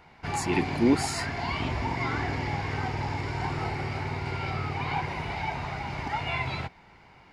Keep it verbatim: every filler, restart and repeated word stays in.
Sirkus.